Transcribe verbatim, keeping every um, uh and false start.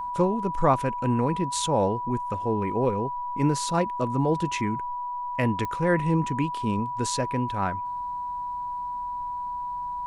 So the prophet anointed Saul with the holy oil in the sight of the multitude, and declared him to be king the second time.